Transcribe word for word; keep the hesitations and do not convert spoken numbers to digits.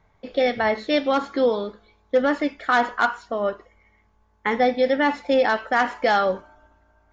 educated at Sherborne School, University College, Oxford and the University of Glasgow.